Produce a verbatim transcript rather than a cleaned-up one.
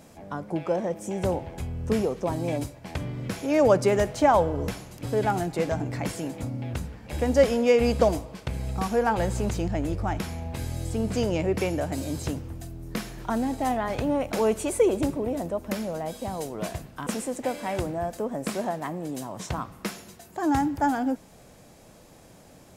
啊，骨骼和肌肉都有锻炼。因为我觉得跳舞会让人觉得很开心，跟着音乐律动啊，会让人心情很愉快，心境也会变得很年轻。啊，那当然，因为我其实已经鼓励很多朋友来跳舞了啊。其实这个排舞呢，都很适合男女老少。当然，当然会。